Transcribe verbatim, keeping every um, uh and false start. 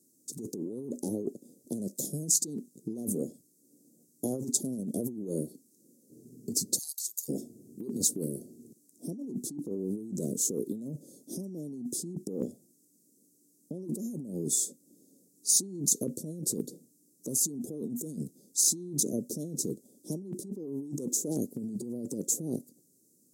with the word out on a constant level, all the time, everywhere. It's a tactical witness wear. How many people will read that shirt, you know? How many people? Only God knows. Seeds are planted. That's the important thing. Seeds are planted. How many people will read that track when you give out that track?